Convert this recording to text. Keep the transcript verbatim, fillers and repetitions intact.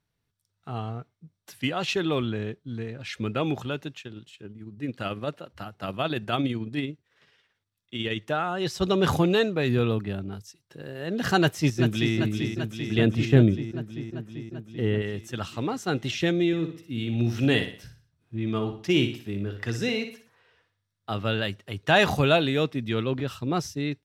התביעה שלו להשמדה מוחלטת של, של יהודים, תאווה לדם יהודי, היא הייתה היסוד המכונן באידיאולוגיה הנאצית. אין לך נאציזם בלי אנטישמיות. אצל החמאס האנטישמיות היא מובנית, והיא מהותית והיא מרכזית, אבל הייתה יכולה להיות אידיאולוגיה חמאסית